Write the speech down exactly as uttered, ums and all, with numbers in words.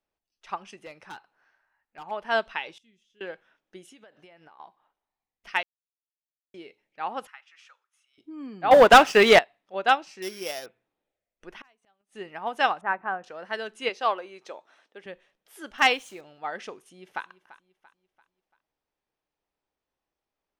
长时间看，然后它的排序是笔记本电脑、台机，然后才是手机。嗯，然后我当时也我当时也不太相信，然后再往下看的时候，他就介绍了一种就是自拍型玩手机法。